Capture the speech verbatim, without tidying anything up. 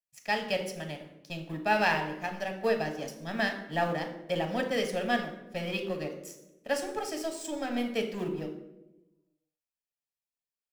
Skalkerts Manero, quien culpaba a Alejandra Cuevas y a su mamá, Laura, de la muerte de su hermano, Federico Gertz. Tras un proceso sumamente turbio,